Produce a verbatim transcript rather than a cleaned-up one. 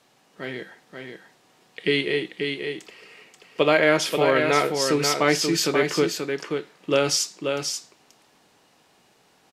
right here, right here. A eight, A eight. But I asked but for I asked not for so not spicy, so, so they put so they put less less.